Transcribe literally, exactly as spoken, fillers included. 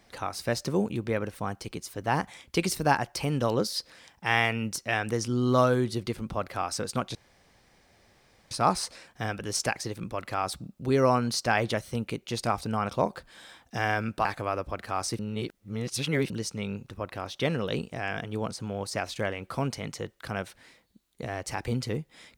Cast Festival. You'll be able to find tickets for that. Tickets for that are ten dollars, and um, there's loads of different podcasts, so it's not just us, um, but there's stacks of different podcasts. We're on stage, I think, at just after nine o'clock. Um, back of other podcasts. If you're listening to podcasts generally, uh, and you want some more South Australian content to kind of uh, tap into,